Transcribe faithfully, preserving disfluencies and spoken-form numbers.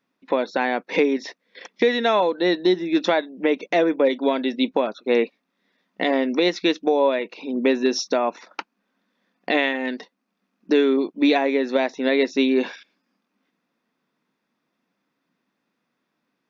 for a sign up page. Because, you know, Disney can try to make everybody go on Disney Plus, okay? And basically, it's more like business stuff. And the be I guess Vaccine Legacy.